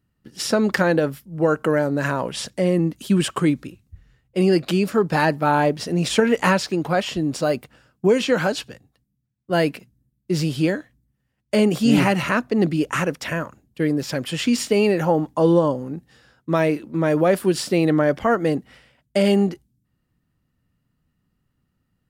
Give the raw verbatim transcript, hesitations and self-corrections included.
some kind of work around the house, and he was creepy, and he like gave her bad vibes, and he started asking questions like, "Where's your husband? Like, is he here?" And he mm. had happened to be out of town during this time, so she's staying at home alone. My my wife was staying in my apartment, and